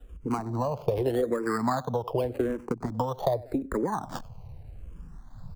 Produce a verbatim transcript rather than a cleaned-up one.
You might as well say that it was a remarkable coincidence that they both had feet to walk.